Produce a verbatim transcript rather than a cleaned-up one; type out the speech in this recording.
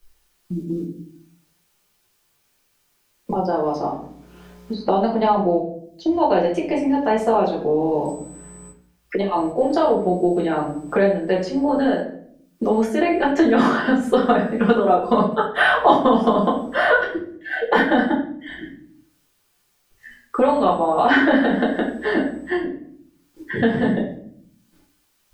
음, 음. 맞아, 맞아. 그래서 나는 그냥 뭐, 친구가 이제 찍게 생겼다 했어가지고, 그냥 공짜로 보고 그냥 그랬는데, 친구는 너무 쓰레기 같은 영화였어. 이러더라고. 어, 그런가 봐.